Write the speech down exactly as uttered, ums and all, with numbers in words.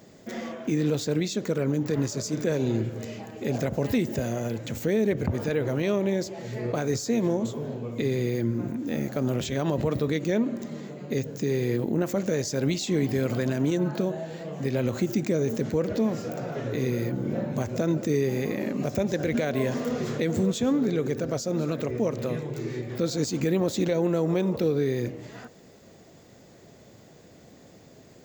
y de los servicios que realmente necesita el, el transportista, el chofer, el propietario de camiones. Padecemos, eh, eh, cuando nos llegamos a Puerto Quequén, este, una falta de servicio y de ordenamiento de la logística de este puerto eh, bastante, bastante precaria, en función de lo que está pasando en otros puertos. Entonces, si queremos ir a un aumento de